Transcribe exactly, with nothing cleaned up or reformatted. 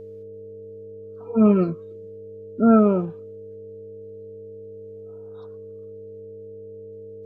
Ừm. Ừm.